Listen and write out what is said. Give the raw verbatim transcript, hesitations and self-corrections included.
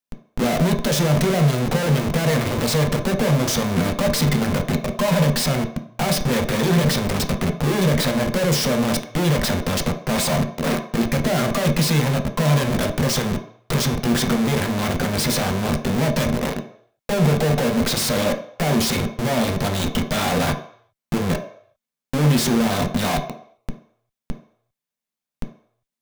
Ja nyt tosiaan tilanne on kolmen kärjen osalta se, että kokoomus on kaksikymmentä pilkku kahdeksan, S D P yhdeksäntoista pilkku yhdeksän ja perussuomalaiset yhdeksäntoista tasan. Eli tämä on kaikki siihen kahden prosenttiyksikön virhemarkan sisään mahtuu joten onko kokoomuksessa jo täysi vaalintaniikki päällä, kun lumi sulaa ja